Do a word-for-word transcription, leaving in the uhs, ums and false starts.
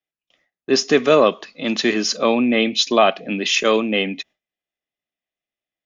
This developed into his own name slot in the show named